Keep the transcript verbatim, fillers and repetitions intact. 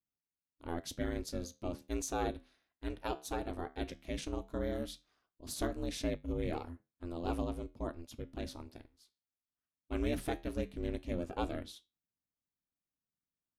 Our experiences, both inside and outside of our educational careers, will certainly shape who we are and the level of importance we place on things. When we effectively communicate with others,